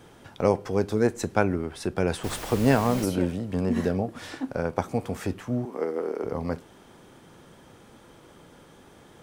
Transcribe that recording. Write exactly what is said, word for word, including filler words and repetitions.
Alors pour être honnête, c'est pas le, c'est pas la source première hein, de, de vie, bien évidemment. Euh, par contre, on fait tout euh, en matière